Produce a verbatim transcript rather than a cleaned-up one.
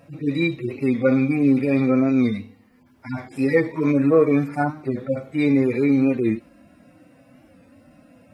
Vedete che i bambini vengono a me, a chi è come loro infatti appartiene il regno dei